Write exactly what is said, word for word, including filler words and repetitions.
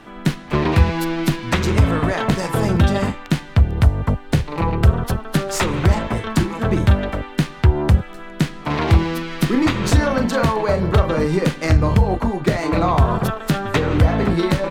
Did you ever rap that thing, Jack? So rap it to the beat. We meet Jill and Joe and Brother Hip and the whole cool gang and all. They're rapping here.